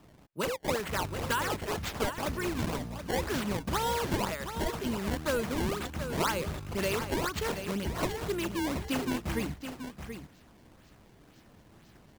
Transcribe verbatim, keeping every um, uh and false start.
Waiters got style for everyone. Open your world wire, sitting in the photo. Wire, today's forecast when it comes to making a statement treat.